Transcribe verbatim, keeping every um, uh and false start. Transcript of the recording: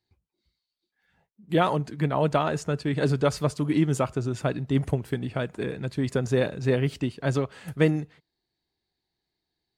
Ja, und genau da ist natürlich, also das, was du eben sagtest, ist halt in dem Punkt, finde ich halt äh, natürlich dann sehr, sehr richtig. Also wenn